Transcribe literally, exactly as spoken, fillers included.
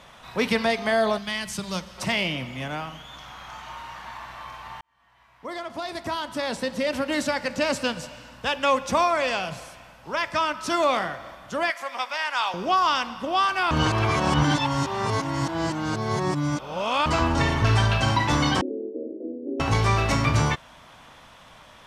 We can make Marilyn Manson look tame, you know? We're gonna play the contest, and to introduce our contestants, that notorious raconteur, direct from Havana, Juan Guano.